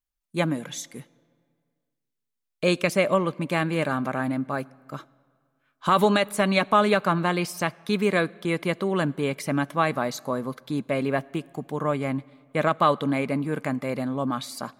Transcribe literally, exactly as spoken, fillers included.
ja myrsky. Eikä se ollut mikään vieraanvarainen paikka. Havumetsän ja paljakan välissä kiviröykkiöt ja tuulenpieksemät vaivaiskoivut kiipeilivät pikkupurojen ja rapautuneiden jyrkänteiden lomassa